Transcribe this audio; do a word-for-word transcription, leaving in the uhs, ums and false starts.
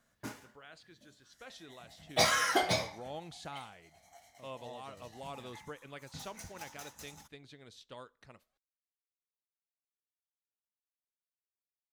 Nebraska's just, especially the last two, on the wrong side of a lot of a lot of those breaks. And like at some point, I got to think things are going to start kind of